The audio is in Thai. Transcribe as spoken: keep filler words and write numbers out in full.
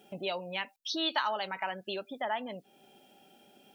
อย่างเดียวอย่างเงี้ยพี่จะเอาอะไรมาการันตีว่าพี่จะได้เงิน